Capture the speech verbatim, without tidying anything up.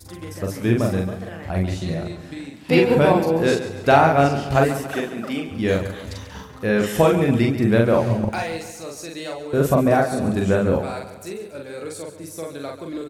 Was will man denn eigentlich mehr? Ihr könnt äh, daran partizipieren, indem ihr äh, folgenden Link, den werden wir auch noch äh, vermerken und den werden wir auch